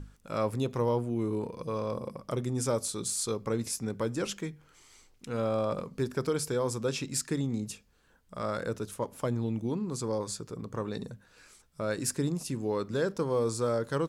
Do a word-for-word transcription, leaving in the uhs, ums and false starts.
внеправовую организацию с правительственной поддержкой, перед которой стояла задача искоренить этот Фалун Гун, называлось это направление, искоренить его. Для этого за короткий